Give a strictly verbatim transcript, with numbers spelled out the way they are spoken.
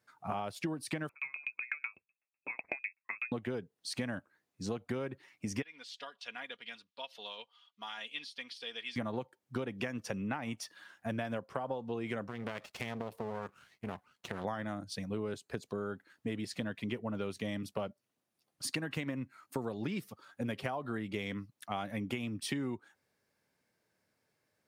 Uh, Stuart Skinner look good. Skinner, he's looked good. He's getting the start tonight up against Buffalo. My instincts say that he's going to look good again tonight, and then they're probably going to bring back Campbell for, you know, Carolina, Saint Louis, Pittsburgh. Maybe Skinner can get one of those games, but Skinner came in for relief in the Calgary game uh, and game two.